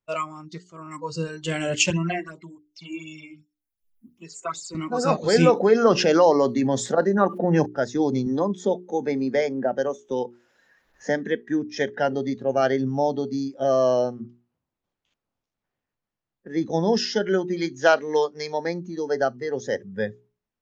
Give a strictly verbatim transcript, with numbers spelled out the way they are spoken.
andare avanti e fare una cosa del genere, cioè non è da tutti prestarsi una No, cosa no, quello, così. quello ce l'ho, l'ho dimostrato in alcune occasioni, non so come mi venga, però sto sempre più cercando di trovare il modo di ehm, riconoscerlo e utilizzarlo nei momenti dove davvero serve.